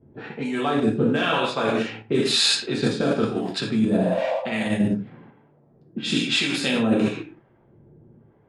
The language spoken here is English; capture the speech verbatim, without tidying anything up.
and you're like this. But now it's like it's it's acceptable to be that. And she she was saying like